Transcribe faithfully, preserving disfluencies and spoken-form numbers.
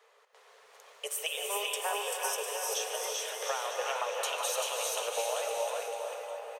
It's the immortality, said Englishman, proud that he might teach something to the boy.